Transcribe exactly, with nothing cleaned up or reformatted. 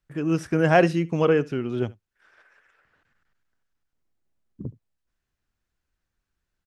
rızkını her şeyi kumara yatırıyoruz hocam.